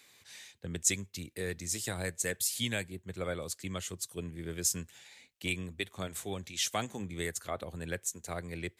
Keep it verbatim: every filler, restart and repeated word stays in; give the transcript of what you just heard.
Damit sinkt die, äh, die Sicherheit. Selbst China geht mittlerweile aus Klimaschutzgründen, wie wir wissen, gegen Bitcoin vor. Und die Schwankungen, die wir jetzt gerade auch in den letzten Tagen erlebt